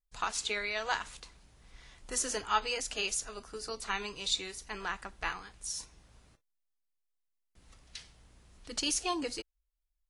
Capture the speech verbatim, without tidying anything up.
posterior left. This is an obvious case of occlusal timing issues and lack of balance. The T-scan gives you